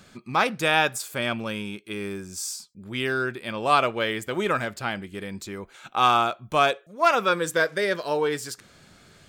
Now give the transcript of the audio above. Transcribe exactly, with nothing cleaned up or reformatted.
My dad's family is weird in a lot of ways that we don't have time to get into. Uh, but one of them is that they have always just